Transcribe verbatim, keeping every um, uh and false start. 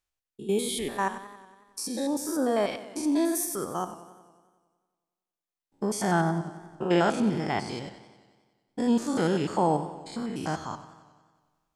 也许吧，其中四位今天死了。我想我了解你的感觉，等你富有了以后就会比较好。